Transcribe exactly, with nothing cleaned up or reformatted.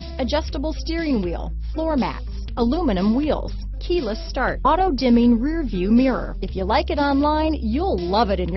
adjustable steering wheel, floor mats, aluminum wheels, keyless start, auto dimming rear view mirror. If you like it online, you'll love it in your